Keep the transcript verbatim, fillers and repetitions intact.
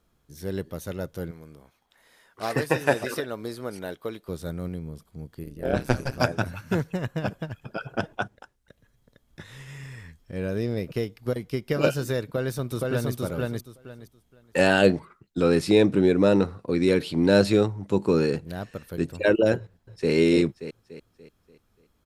Suele pasarle a todo el mundo. A veces me dicen lo mismo en Alcohólicos Anónimos, como que ya les enfada. Pero dime, ¿qué, qué, qué vas a hacer? ¿Cuáles son tus ¿Cuáles planes? Son tus para planes, tus planes, tus planes? Ah, lo de siempre, mi hermano. Hoy día al gimnasio, un poco de, Ah, de perfecto. charla. Sí, sí, sí, sí, sí.